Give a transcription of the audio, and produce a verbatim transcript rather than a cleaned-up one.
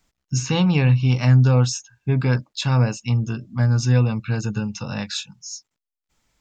The same year he endorsed Hugo Chavez in the Venezuelan presidential elections.